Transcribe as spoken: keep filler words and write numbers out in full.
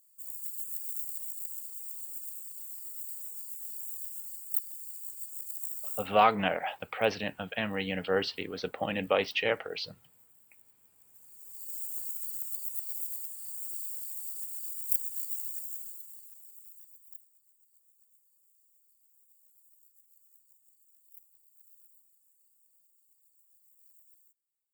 Wagner, the president of Emory University, was appointed vice chairperson.